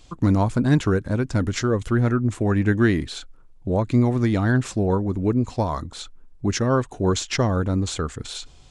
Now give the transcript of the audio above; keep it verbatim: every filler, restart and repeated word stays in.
Workmen often enter it at a temperature of three hundred forty degrees, walking over the iron floor with wooden clogs, which are of course charred on the surface.